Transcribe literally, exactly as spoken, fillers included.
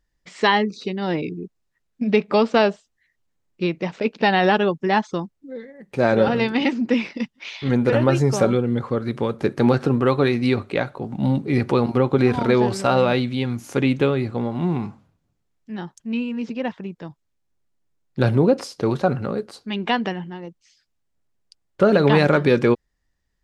sal, lleno de, de cosas que te afectan a largo plazo, Claro, probablemente. Pero mientras es más rico. insalubre mejor, tipo, te, te muestra un brócoli, Dios, qué asco. mm, Y después un brócoli No, ya rebozado lo... ahí bien frito y es como, mmm. No, ni, ni siquiera frito. ¿Los nuggets? ¿Te gustan los nuggets? Me encantan los nuggets. Toda Me la comida encantan. rápida te gusta.